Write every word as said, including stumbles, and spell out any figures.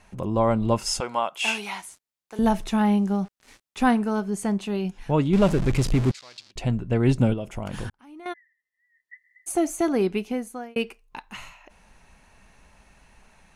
that Lauren loves so much. Oh, yes. The love triangle. Triangle of the century. Well, you loved it because people tried to pretend that there is no love triangle. I know. It's so silly because, like...